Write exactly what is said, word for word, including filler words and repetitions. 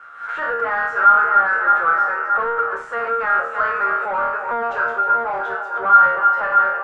Shouldn't dance and organize rejoicings, both with the singing and the flaming form, effulgence with effulgence, blind, tender.